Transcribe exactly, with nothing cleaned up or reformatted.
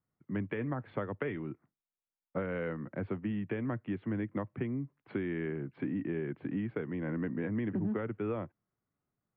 men Danmark sakker bagud. Øh, altså, vi i Danmark giver simpelthen ikke nok penge til, til, øh, til E S A, mener han, men han mener, vi mm-hmm. kunne gøre det bedre.